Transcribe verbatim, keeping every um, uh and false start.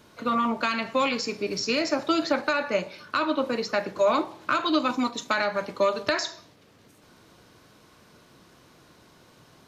των όνου κάνε όλες οι υπηρεσίες. Αυτό εξαρτάται από το περιστατικό, από το βαθμό της παραβατικότητας